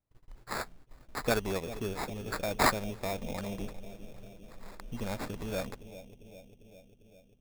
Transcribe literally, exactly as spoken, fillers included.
It's gotta be over two, so I'm gonna just add seventy-five and one eighty. You can actually do that.